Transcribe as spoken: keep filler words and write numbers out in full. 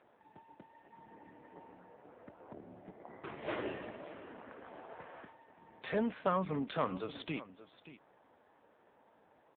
ten thousand tons of steel.